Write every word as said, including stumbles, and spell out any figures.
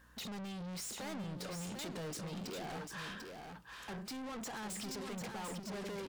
money you spend on each of those media. I do want to ask you to think about whether